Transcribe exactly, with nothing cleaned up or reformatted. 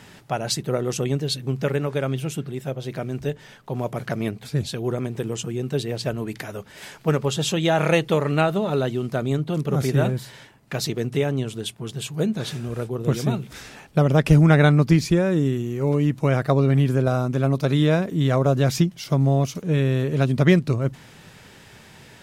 para situar a los oyentes en un terreno que ahora mismo se utiliza básicamente como aparcamiento. Sí. Seguramente los oyentes ya se han ubicado. Bueno, pues eso ya ha retornado al ayuntamiento en propiedad casi veinte años después de su venta, si no recuerdo pues yo sí. mal. La verdad es que es una gran noticia y hoy pues acabo de venir de la, de la notaría y ahora ya sí somos eh, el ayuntamiento.